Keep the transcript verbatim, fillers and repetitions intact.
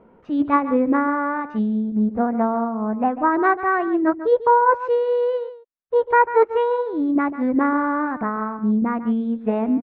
ちだるまじみとろれは長いのきぼし。いかつちなずまがみなりぜん。